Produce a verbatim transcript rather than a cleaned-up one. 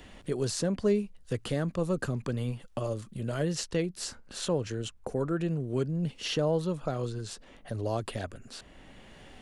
It was simply the camp of a company of United States soldiers quartered in wooden shells of houses and log cabins.